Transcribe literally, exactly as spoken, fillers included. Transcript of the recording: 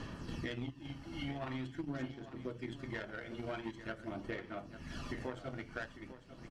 And you, you, you want to use two wrenches to put these together, and you want to use Teflon tape. Now, before somebody corrects you,